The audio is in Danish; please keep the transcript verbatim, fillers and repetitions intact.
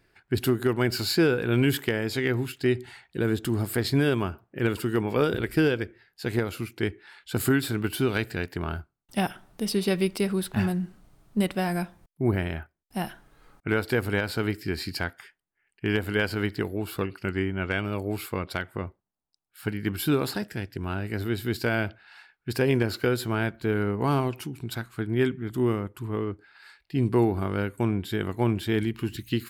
Hvis du har gjort mig interesseret eller nysgerrig, så kan jeg huske det. Eller hvis du har fascineret mig, eller hvis du har gjort mig vred eller ked af det, så kan jeg også huske det. Så følelserne betyder rigtig, rigtig meget. Ja, det synes jeg er vigtigt at huske, ja. Når man netværker. Uha, ja. ja. Og det er også derfor, det er så vigtigt at sige tak. Det er derfor, det er så vigtigt at rose folk, når, det, når der er noget at rose for og tak for. Fordi det betyder også rigtig, rigtig meget. Ikke? Altså hvis, hvis, der er, hvis der er en, der har skrevet til mig, at øh, wow, tusind tak for din hjælp. Du har, du har, din bog har været grunden til, var grunden til, at jeg lige pludselig gik